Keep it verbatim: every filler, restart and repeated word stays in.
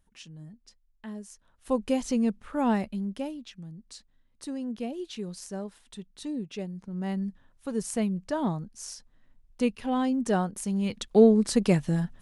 fortunate as forgetting a prior engagement to engage yourself to two gentlemen for the same dance, decline dancing it altogether